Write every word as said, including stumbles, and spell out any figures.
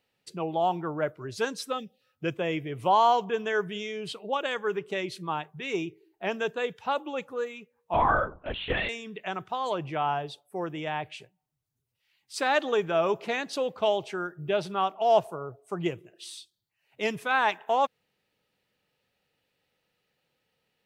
no longer represents them, that they've evolved in their views, whatever the case might be, and that they publicly are ashamed and apologize for the action. Sadly, though, cancel culture does not offer forgiveness. In fact, often